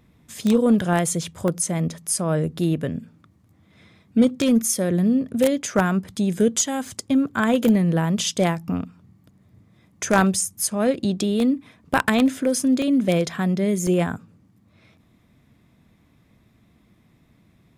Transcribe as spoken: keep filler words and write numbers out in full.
vierunddreißig Prozent Zoll geben. Mit den Zöllen will Trump die Wirtschaft im eigenen Land stärken. Trumps Zollideen beeinflussen den Welthandel sehr.